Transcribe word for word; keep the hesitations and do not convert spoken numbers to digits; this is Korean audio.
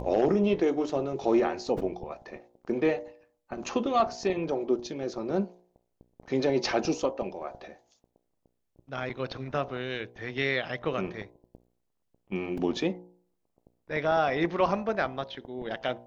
어른이 되고서는 거의 안 써본 것 같아. 근데 한 초등학생 정도쯤에서는 굉장히 자주 썼던 것 같아. 나 이거 정답을 되게 알 것 같아. 음, 음, 뭐지? 내가 일부러 한 번에 안 맞추고 약간